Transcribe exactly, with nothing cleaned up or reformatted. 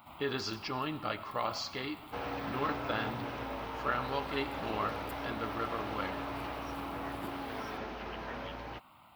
It is adjoined by Crossgate, North End, Framwell Gate Moor, and the River Wear.